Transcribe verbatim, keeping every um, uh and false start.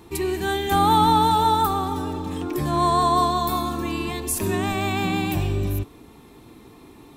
To the Lord, glory and strength.